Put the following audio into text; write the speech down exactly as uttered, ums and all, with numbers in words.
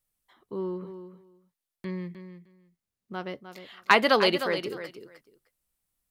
Ooh. Mm. Love it. Love it. I did a lady, I did for, a a lady for a Duke.